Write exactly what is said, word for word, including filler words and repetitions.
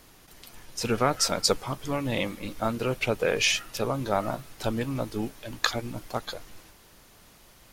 Srivatsa is a popular name in Andhra Pradesh, Telangana, Tamil Nadu and Karnataka.